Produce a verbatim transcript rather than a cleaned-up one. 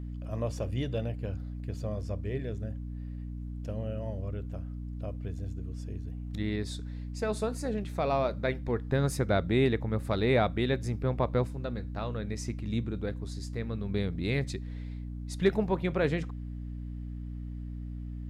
a nossa vida, né? Que, é, que são as abelhas, né? Então é uma hora estar tá, tá a presença de vocês aí. Isso. Celso, antes de a gente falar da importância da abelha, como eu falei, a abelha desempenha um papel fundamental, né, nesse equilíbrio do ecossistema no meio ambiente. Explica um pouquinho pra gente.